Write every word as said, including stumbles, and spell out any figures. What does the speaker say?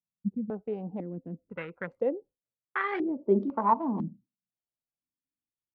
Thank you for being here with us today, Kristen. Ah, yes, thank you for having me.